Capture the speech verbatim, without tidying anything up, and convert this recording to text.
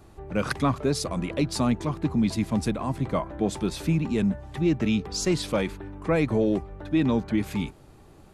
Rig klagtes aan die Uitsaai Klagtekommissie van Suid-Afrika, posbus vier een twee drie ses vyf, Craig Hall twee nul twee vier.